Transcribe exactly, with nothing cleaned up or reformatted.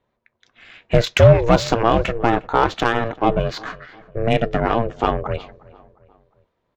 His tomb was surmounted by a cast-iron obelisk made at the round foundry.